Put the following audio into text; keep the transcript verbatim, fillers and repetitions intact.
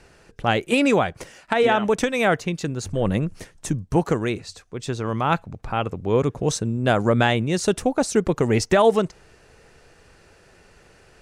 play. Anyway, hey, yeah. um, we're turning our attention this morning to Bucharest, which is a remarkable part of the world, of course, in uh, Romania. So talk us through Bucharest. Delve into